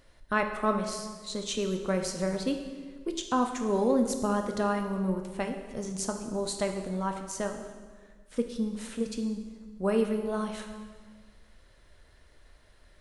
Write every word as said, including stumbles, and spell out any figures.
"I promise," said she with grave severity, which after all inspired the dying woman with faith as in something more stable than life itself. Flicking, flitting, wavering life.